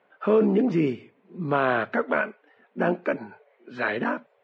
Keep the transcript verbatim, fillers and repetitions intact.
hơn những gì mà các bạn đang cần giải đáp.